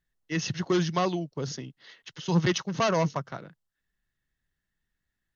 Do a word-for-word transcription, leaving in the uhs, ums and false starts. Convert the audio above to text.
Esse tipo de coisa de maluco, assim. Tipo, sorvete com farofa, cara.